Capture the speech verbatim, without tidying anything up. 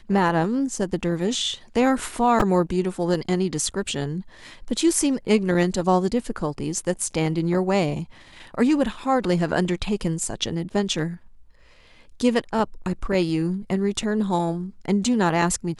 "Madam," said the dervish, "they are far more beautiful than any description, but you seem ignorant of all the difficulties that stand in your way, or you would hardly have undertaken such an adventure. Give it up, I pray you, and return home, and do not ask me